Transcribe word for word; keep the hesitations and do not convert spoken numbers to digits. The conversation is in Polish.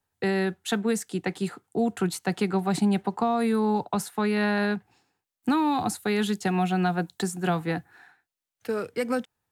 y, przebłyski takich uczuć, takiego właśnie niepokoju o swoje, no o swoje życie może nawet, czy zdrowie. To jak